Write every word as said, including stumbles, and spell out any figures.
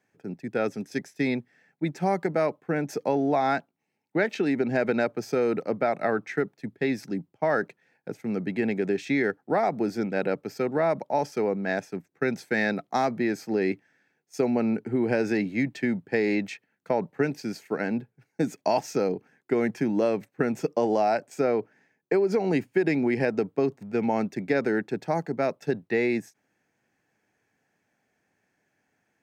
in two thousand sixteen. We talk about Prince a lot. We actually even have an episode about our trip to Paisley Park. That's from the beginning of this year. Rob was in that episode. Rob, also a massive Prince fan, obviously someone who has a YouTube page called Prince's Friend, is also going to love Prince a lot. So it was only fitting we had the both of them on together to talk about today's